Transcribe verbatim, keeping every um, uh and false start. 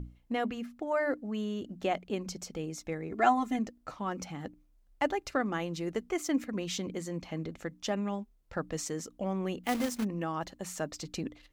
Now, before we get into today's very relevant content, I'd like to remind you that this information is intended for general purposes only and is not a substitute